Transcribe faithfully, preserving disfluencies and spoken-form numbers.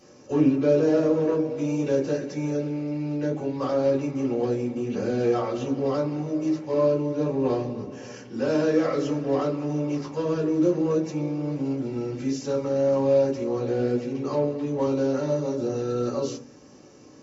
قل بلى وربي لتأتينكم عالم الغيب لا يعزب عنه مثقال ذرة لا يعزب عنه مثقال ذرة في السماوات ولا في الأرض ولا أصغر